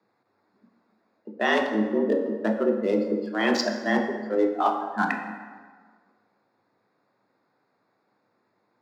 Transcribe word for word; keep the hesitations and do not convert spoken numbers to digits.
The bank included facilitates the transatlantic trade of the time.